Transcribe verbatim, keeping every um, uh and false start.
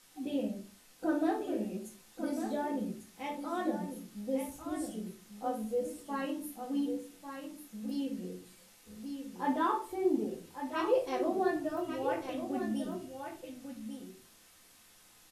Day commemorates this journey and honors this history of this fight we we wage. Adoption Day. Have you ever wondered what it would be?